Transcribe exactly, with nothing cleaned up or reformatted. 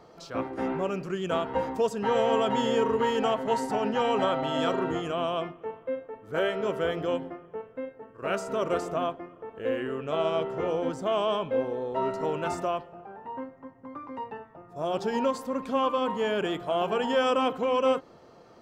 Malandrina, fossignola mi ruina, fossignola mia ruina. Vengo, vengo, resta, resta, è una cosa molto onesta. Face il nostro cavaliere, cavaliera ancora.